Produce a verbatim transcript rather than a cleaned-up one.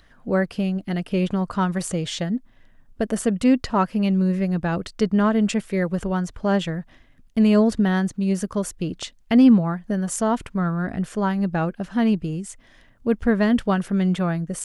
working, and occasional conversation, but the subdued talking and moving about did not interfere with one's pleasure in the old man's musical speech any more than the soft murmur and flying about of honeybees would prevent one from enjoying the